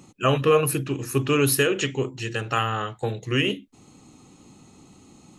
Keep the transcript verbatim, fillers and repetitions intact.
É um plano fitu- futuro seu de, co- de tentar concluir?